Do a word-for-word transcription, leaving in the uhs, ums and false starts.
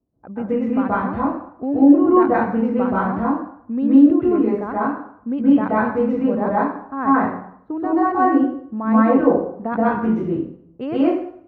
ᱵᱤᱫᱟᱹᱭ ᱵᱟᱸᱫᱷᱟ ᱩᱢᱨᱩ ᱫᱟᱜ ᱵᱤᱡᱽᱞᱤ ᱵᱟᱸᱫᱷᱟ ᱢᱤᱱᱴᱩ ᱞᱮᱥᱠᱟ ᱢᱤᱫ ᱫᱟᱜ ᱵᱤᱡᱽᱞᱤ ᱦᱚᱨᱟ ᱟᱨ ᱥᱩᱱᱟᱢᱯᱟᱞᱤ ᱢᱟᱭᱨᱚ ᱫᱟᱜ ᱵᱤᱡᱽᱞᱤ ᱮᱥ